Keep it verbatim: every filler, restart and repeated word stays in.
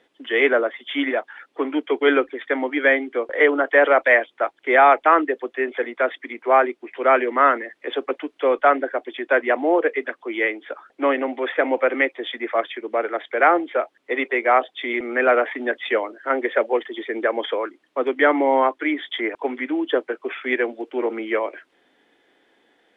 Gela, la Sicilia, con tutto quello che stiamo vivendo, è una terra aperta che ha tante potenzialità spirituali, culturali, umane e soprattutto tanta capacità di amore ed accoglienza. Noi non possiamo permetterci di farci rubare la speranza e ripiegarci nella rassegnazione, anche se a volte ci sentiamo soli, ma dobbiamo aprirci con fiducia per costruire un futuro migliore.